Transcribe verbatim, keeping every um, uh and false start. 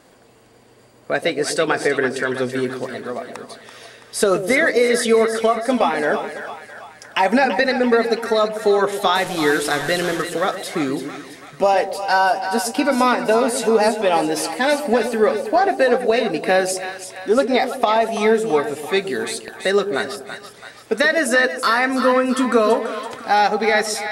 who I think is still my favorite in terms of vehicle and robot nerds. So there is your club combiner. I've not been a member of the club for five years. I've been a member for about two. But uh, just keep in mind, those who have been on this kind of went through quite a bit of waiting because you're looking at five years worth of figures. They look nice. But that is it. I'm going to go. Uh, hope you guys